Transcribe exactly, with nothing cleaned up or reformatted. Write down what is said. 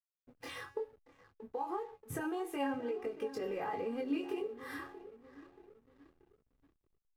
बहुत समय से हम लेकर के चले आ रहे हैं, लेकिन